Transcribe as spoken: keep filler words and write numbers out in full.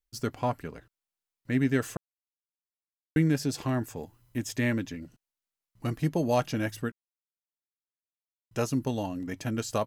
they're popular. Maybe they're friends. Doing this is harmful. It's damaging. When people watch an expert doesn't belong, they tend to stop